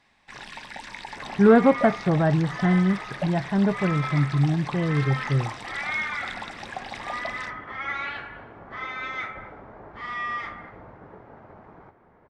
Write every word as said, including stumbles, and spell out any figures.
Luego pasó varios años viajando por el continente europeo.